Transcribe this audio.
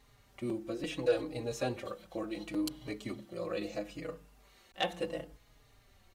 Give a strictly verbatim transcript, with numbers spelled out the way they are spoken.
to position them in the center according to the cube we already have here. After that,